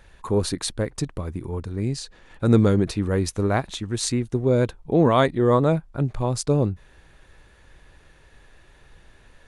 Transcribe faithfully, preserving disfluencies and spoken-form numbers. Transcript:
course expected by the orderlies, and the moment he raised the latch he received the word, "All right, Your Honour," and passed on.